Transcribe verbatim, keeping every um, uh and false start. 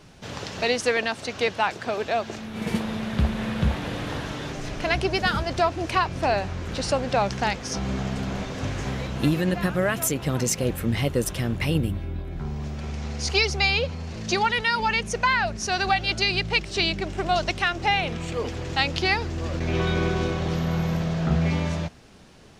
But is there enough to give that coat up? Can I give you that on the dog and cat fur? Just on the dog, thanks. Even the paparazzi can't escape from Heather's campaigning. Excuse me, do you want to know what it's about, so that when you do your picture, you can promote the campaign? Sure. Thank you.